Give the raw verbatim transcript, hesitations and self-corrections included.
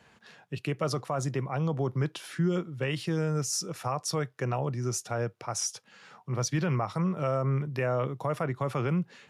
Ich gebe also quasi dem Angebot mit, für welches Fahrzeug genau dieses Teil passt. Und was wir dann machen, ähm, der Käufer, die Käuferin